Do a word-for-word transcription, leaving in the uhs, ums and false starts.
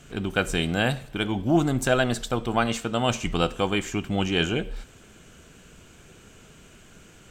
edukacyjne, którego głównym celem jest kształtowanie świadomości podatkowej wśród młodzieży.